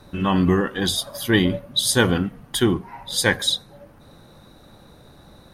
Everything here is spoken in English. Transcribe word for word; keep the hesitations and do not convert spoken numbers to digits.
The number is three seven two six.